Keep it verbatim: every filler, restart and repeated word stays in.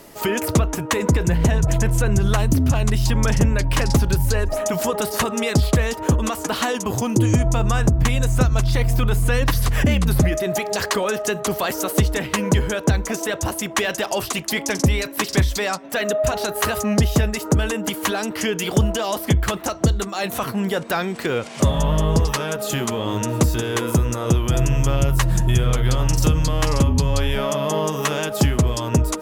Willst, but ain't gonna help. Nennst deine Lines peinlich, immerhin erkennst du das selbst. Du wurdest von mir entstellt und machst eine halbe Runde über meinen Penis. Sag mal, checkst du das selbst? Ebnest mir den Weg nach Gold, denn du weißt, dass ich dahin gehört. Danke sehr, Passibär, der Aufstieg wirkt dank dir jetzt nicht mehr schwer. Deine Punchlines treffen mich ja nicht mal in die Flanke. Die Runde ausgekontert mit nem einfachen Ja, danke. All that you want is another win, but you're gone tomorrow, boy. All that you